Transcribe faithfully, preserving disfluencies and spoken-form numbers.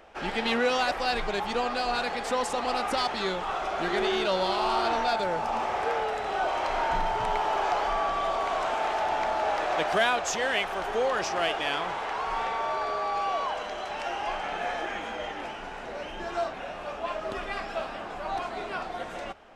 You can be real athletic, but if you don't know how to control someone on top of you, you're going to eat a lot of leather. The crowd cheering for Forrest right now.